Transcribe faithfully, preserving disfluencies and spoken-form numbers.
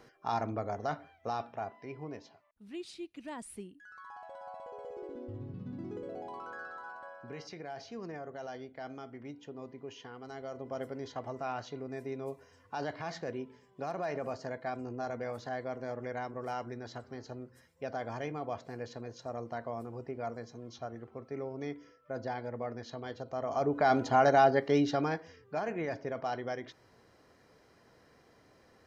आरम्भ गर्दा लाभ प्राप्ति हुनेछ। वृश्चिक राशि वृश्चिक राशि हुनेहरूका लागि काममा विविध चुनौतीको सामना गर्नु परे पनि सफलता हासिल हुने दिन हो। आज खास गरी घर बाहिर बसेर कामधन्दा र व्यवसाय गर्नेहरूले राम्रो लाभ लिन सक्नेछन्। यता घरैमा बस्नेले समेत सरलताको अनुभूति गर्नेछन्। शरीर फुर्तिलो हुने र जाँगर बढ्ने समय छ, तर अरू काम छाडेर आज केही समय घर गृहस्थी र पारिवारिक